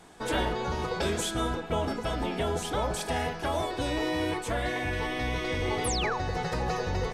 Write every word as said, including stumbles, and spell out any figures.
Blue smoke rolling from the old smokestack on Blue Train.